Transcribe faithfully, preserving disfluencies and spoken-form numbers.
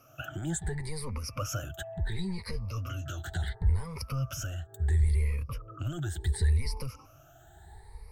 Место, где зубы спасают. Клиника «Добрый доктор». Нам в Туапсе доверяют. Много специалистов.